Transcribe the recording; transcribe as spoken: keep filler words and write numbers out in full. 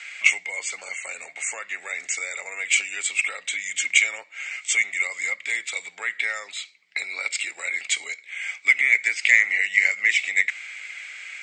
Football semifinal. Before I get right into that, I want to make sure you're subscribed to the YouTube channel so you can get all the updates, all the breakdowns, and let's get right into it. Looking at this game here, you have Michigan.